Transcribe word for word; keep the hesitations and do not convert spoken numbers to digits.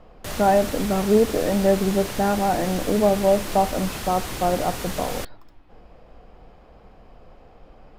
Seit Baruth in der Grube Clara in Oberwolfbach im Schwarzwald abgebaut.